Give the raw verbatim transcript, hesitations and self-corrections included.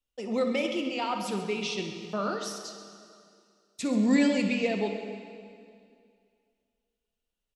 We're making the observation first to really be able